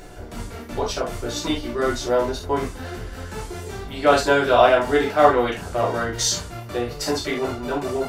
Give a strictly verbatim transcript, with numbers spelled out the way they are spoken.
watch out for sneaky rogues around this point. You guys know that I am really paranoid about rogues. They tend to be one of the number one